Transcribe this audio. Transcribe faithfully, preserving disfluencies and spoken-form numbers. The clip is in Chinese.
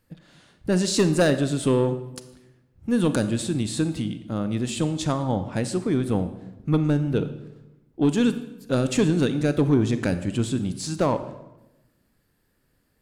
但是现在就是说，那种感觉是你身体呃你的胸腔哦，还是会有一种闷闷的。我觉得呃确诊者应该都会有一些感觉，就是你知道